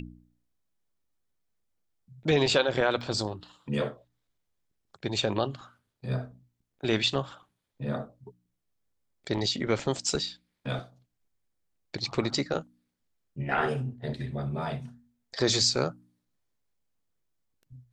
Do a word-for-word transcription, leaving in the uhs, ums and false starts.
Bin ich eine reale Person? Ja, Bin ich ein Mann? ja, Lebe ich noch? ja, Bin ich über fünfzig? ja. Bin ich Politiker? Nein, endlich mal nein. Regisseur?